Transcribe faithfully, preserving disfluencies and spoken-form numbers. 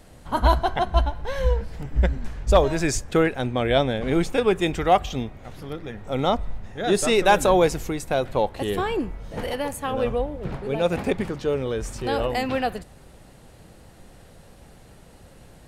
So this is Turid and Marianne. We're still with the introduction. Absolutely. Or not? Yes, you see, absolutely. That's always a freestyle talk that's here. That's fine. That's how you we know? roll. We we're like not that. a typical journalist here. No, and we're not. The